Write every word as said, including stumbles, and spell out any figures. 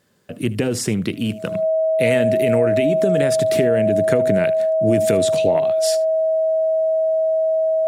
It does seem to eat them. And in order to eat them, it has to tear into the coconut with those claws.